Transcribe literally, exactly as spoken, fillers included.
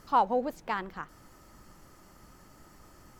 ขอพบผู้จัดการค่ะ